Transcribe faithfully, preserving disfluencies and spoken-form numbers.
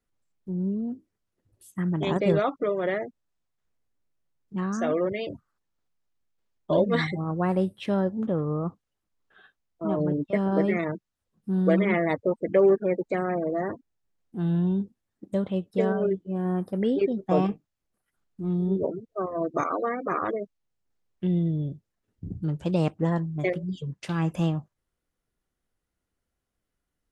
Ừ, sao mà Ngay đỡ cây được. gốc luôn rồi đó. Sợ Đó, luôn ấy. bữa Ổn mà. nào mà qua đây chơi cũng được. Bữa Ờ, nào qua chắc bữa chơi. nào Ừ, bữa nào là tôi phải đu theo tôi chơi rồi đó. ừ, đâu theo Chứ chơi ờ, cho biết chứ với tôi ta. cũng Ừ, tôi cũng ờ, bỏ quá bỏ đi. ừ, mình phải đẹp lên, mình Em phải nhiều try theo.